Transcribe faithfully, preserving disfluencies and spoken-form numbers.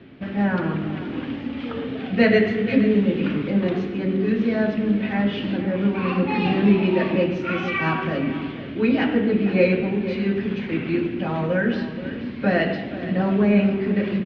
Um, that it's the community, and it's the enthusiasm and passion of everyone in the community that makes this happen. We happen to be able to contribute dollars, but no way could it be